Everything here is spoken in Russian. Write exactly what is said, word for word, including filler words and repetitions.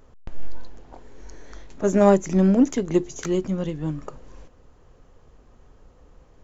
познавательный мультик для пятилетнего ребенка